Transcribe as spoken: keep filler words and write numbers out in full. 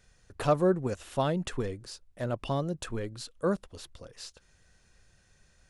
covered with fine twigs, and upon the twigs earth was placed.